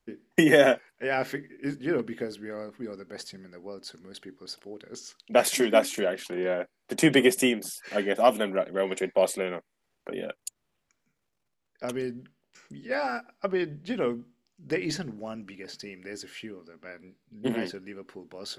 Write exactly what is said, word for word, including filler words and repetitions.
Yeah, Yeah, I think it- you know because we are we are the best team in the world, so most people support us. that's true. That's true. Actually, yeah, the two biggest teams, I guess, other than Real Madrid, Barcelona. But yeah, I mean, yeah, I mean, you know, there isn't one biggest team. There's a few of them, and hmm United, Liverpool, Barca,